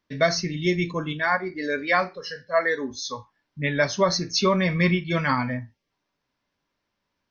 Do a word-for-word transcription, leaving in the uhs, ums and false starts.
i bassorilievi collinari del Rialto Centrale Russo, nella sua sezione meridionale.